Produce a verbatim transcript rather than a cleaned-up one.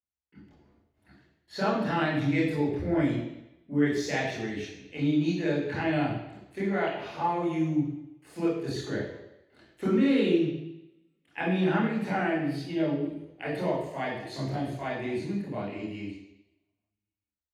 Sometimes you get to a point where it's saturation, and you need to kind of figure out how you flip the script. For me, I mean, how many times, you know, I talk five, sometimes five days a week about A D H D.